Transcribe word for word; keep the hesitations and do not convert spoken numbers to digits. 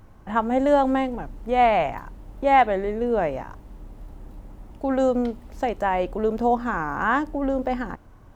ทำให้เรื่องแม่งแบบแย่อะแย่ไปเรื่อยๆอะกูลืมใส่ใจกูลืมโทรหากูลืมไปหา